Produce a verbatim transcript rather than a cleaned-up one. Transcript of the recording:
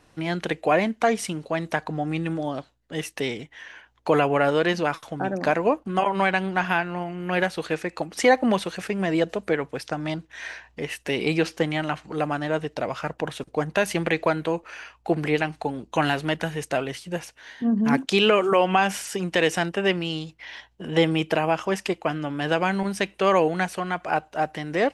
Tenía entre cuarenta y cincuenta como mínimo, este, colaboradores bajo mi Claro. cargo. No, no eran, ajá, no, no era su jefe, como, sí era como su jefe inmediato, pero pues también, este, ellos tenían la, la manera de trabajar por su cuenta, siempre y cuando cumplieran con, con las metas establecidas. Ujú. Aquí lo, lo más interesante de mi, de mi trabajo es que cuando me daban un sector o una zona a a atender,